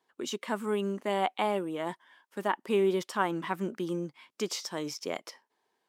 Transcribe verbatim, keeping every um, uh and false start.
which are covering their area for that period of time haven't been digitised yet.